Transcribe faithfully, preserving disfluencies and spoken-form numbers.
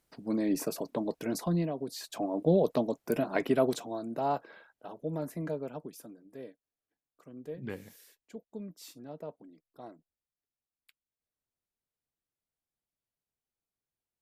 부분에 있어서 어떤 것들은 선이라고 정하고 어떤 것들은 악이라고 정한다 라고만 생각을 하고 있었는데, 그런데 네. 조금 지나다 보니까